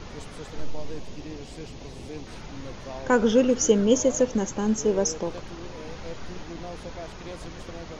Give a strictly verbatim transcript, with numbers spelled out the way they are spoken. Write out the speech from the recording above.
Как жили в семь месяцев на станции «Восток».